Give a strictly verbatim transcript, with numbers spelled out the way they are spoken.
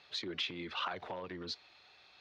to achieve high quality results.